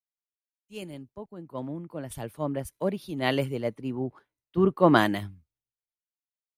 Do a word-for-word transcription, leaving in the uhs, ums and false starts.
Tienen poco en común con las alfombras originales de la tribu turcomana.